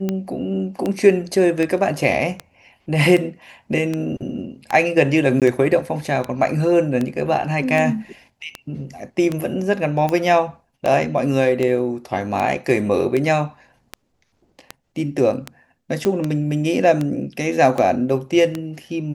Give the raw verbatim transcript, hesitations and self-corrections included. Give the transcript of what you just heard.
cũng cũng chuyên chơi với các bạn trẻ ấy. nên nên anh ấy gần như là người khuấy động phong trào còn mạnh hơn là những cái bạn hai ca. Ừ. Team vẫn rất gắn bó với nhau đấy, mọi người đều thoải mái cởi mở với nhau, tin tưởng. Nói chung là mình mình nghĩ là cái rào cản đầu tiên khi